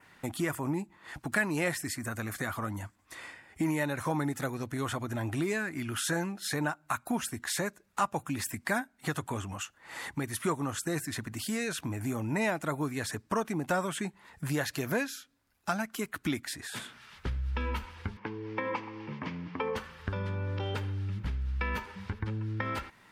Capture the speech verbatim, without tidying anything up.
Εκεία φωνή που κάνει αίσθηση τα τελευταία χρόνια. Είναι η ανερχόμενη τραγουδοποιός από την Αγγλία, η Lucene, σε ένα acoustic set αποκλειστικά για το κόσμος. Με τις πιο γνωστές της επιτυχίες, με δύο νέα τραγούδια σε πρώτη μετάδοση, διασκευές αλλά και εκπλήξεις.